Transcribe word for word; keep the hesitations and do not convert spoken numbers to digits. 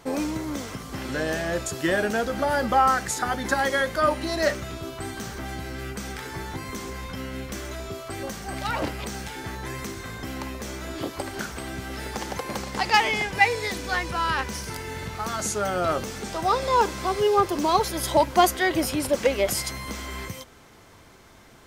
Let's get another blind box. Hobby Tiger, go get it. I got an Avengers blind box. Awesome. The one that I would probably want the most is Hulkbuster because he's the biggest.